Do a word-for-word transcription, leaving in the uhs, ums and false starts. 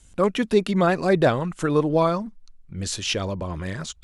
"Don't you think he might lie down for a little while?" Missus Schallibaum asked.